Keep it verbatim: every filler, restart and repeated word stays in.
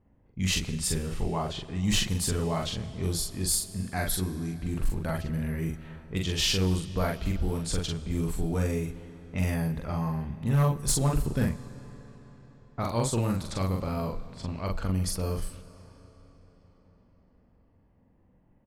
you should consider for watching. You should consider watching. It was it's an absolutely beautiful documentary. It just shows black people in such a beautiful way, and um, you know, it's a wonderful thing. I also wanted to talk about some upcoming stuff.